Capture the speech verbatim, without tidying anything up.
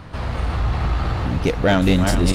Get round into this